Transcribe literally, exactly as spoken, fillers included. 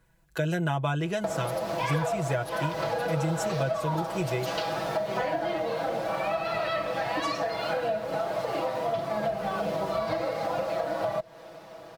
काल्ह नाबालिगनि सां जिंसी ज़्यादती ऐं जिंसी बदसलूक़ी जे